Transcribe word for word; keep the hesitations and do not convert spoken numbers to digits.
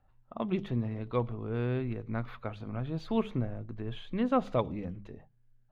Obliczenia jego były jednak w każdym razie słuszne, gdyż nie został ujęty.